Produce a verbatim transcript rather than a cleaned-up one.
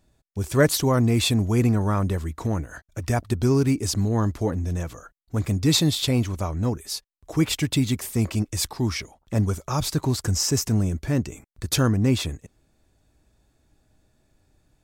With threats to our nation waiting around every corner, adaptability is more important than ever. When conditions change without notice, quick strategic thinking is crucial. And with obstacles consistently impending, determination